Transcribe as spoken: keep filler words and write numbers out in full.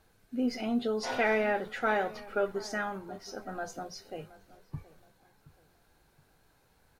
These angels carry out a trial to probe the soundness of a Muslim's faith.